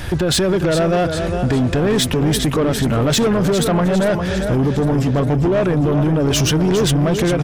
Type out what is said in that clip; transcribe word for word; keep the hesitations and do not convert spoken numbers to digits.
Sea declarada de interés turístico nacional. Ha sido anunciado esta mañana el Grupo Municipal Popular, en donde una de sus ediles, Maika García,